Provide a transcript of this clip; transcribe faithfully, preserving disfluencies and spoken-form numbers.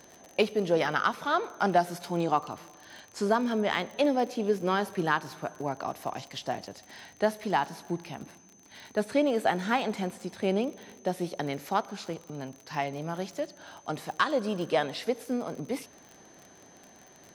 Ich bin Juliana Afram und das ist Toni Rockhoff. Zusammen haben wir ein innovatives neues Pilates-Workout für euch gestaltet, das Pilates Bootcamp. Das Training ist ein High-Intensity-Training, das sich an den fortgeschrittenen Teilnehmer richtet und für alle die, die gerne schwitzen und ein bisschen